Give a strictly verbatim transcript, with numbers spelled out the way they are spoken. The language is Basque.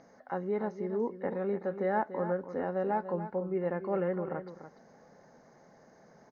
Adierazi du errealitatea onartzea dela konponbiderako lehen urratsa.